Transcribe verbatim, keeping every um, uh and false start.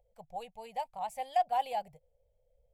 போய் போய் தான் காசெல்லாம் காலி ஆகுது.